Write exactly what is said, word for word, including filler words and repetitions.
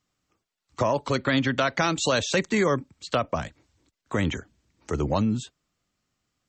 Call click grainger dot com slash safety or stop by. Grainger, for the ones